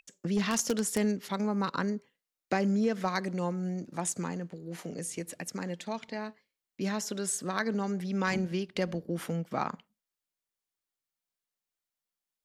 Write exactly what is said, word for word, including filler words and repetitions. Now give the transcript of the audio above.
wie hast du das denn, fangen wir mal an, bei mir wahrgenommen, was meine Berufung ist jetzt als meine Tochter? Wie hast du das wahrgenommen, wie mein Weg der Berufung war?